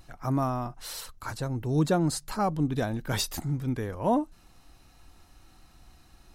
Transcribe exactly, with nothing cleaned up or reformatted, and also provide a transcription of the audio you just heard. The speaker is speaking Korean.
아마 가장 노장 스타분들이 아닐까 싶은 분인데요.